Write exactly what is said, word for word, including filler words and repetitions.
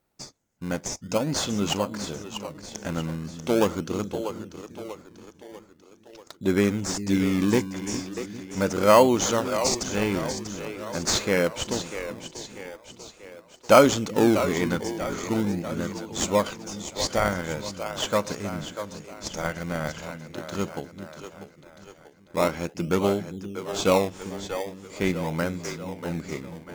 met dansende zwakte en een dolle gedruppel. De wind die likt met rauw zacht strelen en scherp stof. Duizend ogen in het groen en het zwart staren, schatten in, staren naar de druppel. Waar het de bubbel zelf geen moment omging.